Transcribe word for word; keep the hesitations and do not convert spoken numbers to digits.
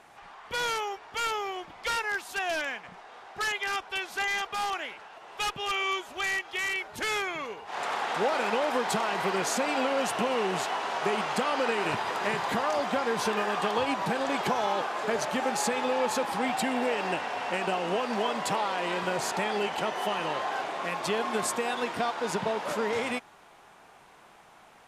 Boom, boom, Gunnarsson! Bring out the Zamboni! The Blues win game two! What an overtime for the Saint Louis Blues. They dominated, and Carl Gunnarsson on a delayed penalty call has given Saint Louis a three two win and a one one tie in the Stanley Cup final. And Jim, the Stanley Cup is about creating